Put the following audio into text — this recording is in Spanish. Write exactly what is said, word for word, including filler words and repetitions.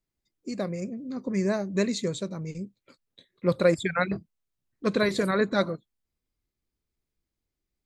Y también una comida deliciosa también. Los tradicionales, los tradicionales tacos.